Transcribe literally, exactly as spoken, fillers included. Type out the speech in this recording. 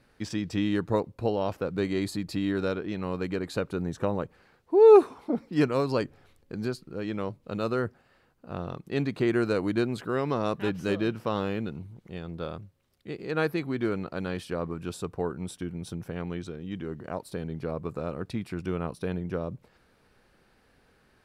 A C T or pro, pull off that big A C T or that, you know, they get accepted in these calls, like, whoo, you know, it's like, and just, uh, you know, another uh, indicator that we didn't screw them up. They, they did fine. And, and, uh, and I think we do an, a nice job of just supporting students and families. Uh, you do an outstanding job of that. Our teachers do an outstanding job.